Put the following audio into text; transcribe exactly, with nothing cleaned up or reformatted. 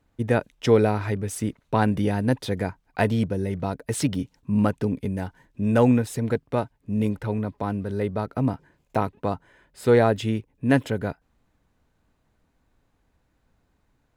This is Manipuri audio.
ꯗ ꯆꯣꯂꯥ ꯍꯥꯏꯕꯁꯤ ꯄꯥꯟꯗ꯭ꯌꯥ ꯅꯠꯇ꯭ꯔꯒ ꯑꯔꯤꯕ ꯂꯩꯕꯥꯛ ꯑꯁꯤꯒꯤ ꯃꯇꯨꯡ ꯏꯟꯅ ꯅꯧꯅ ꯁꯦꯝꯒꯠꯄ ꯅꯤꯡꯊꯧꯅ ꯄꯥꯟꯕ ꯂꯩꯕꯥꯛ ꯑꯃ ꯇꯥꯛꯄ ꯁꯣꯌꯥꯓꯤ ꯅꯠꯇ꯭ꯔꯒ